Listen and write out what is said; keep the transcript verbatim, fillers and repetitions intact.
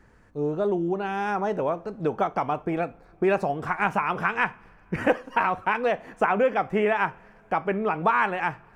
เออก็รู้นะไม่แต่ว่าเดี๋ยวกลับมาปีละปีละสองครั้งอ่ะสามครั้งอ่ะสามครั้งเลยสามเดือนกลับทีแล้วอ่ะกลับเป็นหลังบ้านเลยอ่ะ